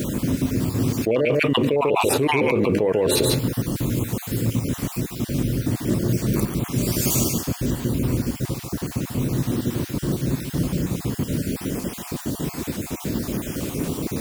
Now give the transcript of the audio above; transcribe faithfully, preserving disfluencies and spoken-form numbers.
What opened the portals? Who opened the portals?